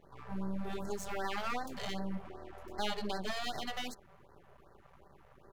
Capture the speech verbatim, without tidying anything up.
move this around and add another animation.